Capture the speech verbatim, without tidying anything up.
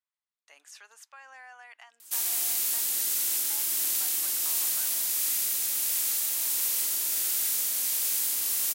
Thanks for the spoiler alert, N seven.